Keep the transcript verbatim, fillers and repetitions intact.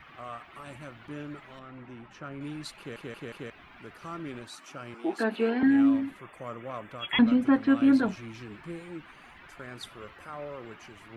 Uh, I have been on the Chinese kick, kick, kick, kick, the communist Chinese kick now for quite a while. I'm talking about the demise of Xi Jinping, transfer of power, which is